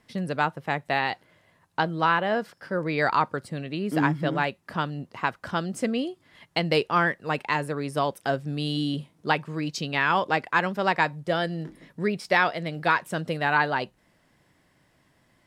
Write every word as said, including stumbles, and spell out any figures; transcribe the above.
about the fact that a lot of career opportunities mm-hmm. I feel like come have come to me, and they aren't like as a result of me like reaching out. Like I don't feel like I've done reached out and then got something that I like